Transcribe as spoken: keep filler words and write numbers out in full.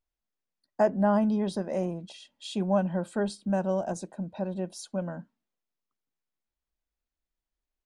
At nine years of age, she won her first medal as a competitive swimmer.